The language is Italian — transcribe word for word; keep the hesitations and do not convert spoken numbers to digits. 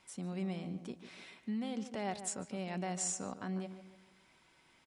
movimenti. Nel terzo, che adesso andiamo